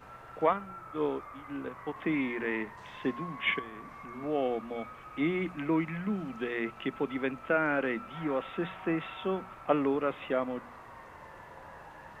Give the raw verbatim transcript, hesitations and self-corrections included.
quando il potere seduce l'uomo e lo illude che può diventare Dio a se stesso, allora siamo